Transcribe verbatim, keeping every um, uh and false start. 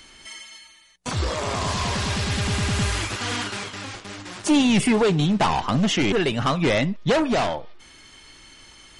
继续为您导航的是领航员悠悠。